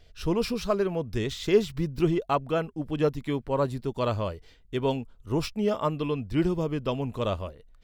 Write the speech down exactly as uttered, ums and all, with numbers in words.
ষোলোশো সালের মধ্যে শেষ বিদ্রোহী আফগান উপজাতিকেও পরাজিত করা হয় এবং রোশনিয়া আন্দোলন দৃঢ়ভাবে দমন করা হয়।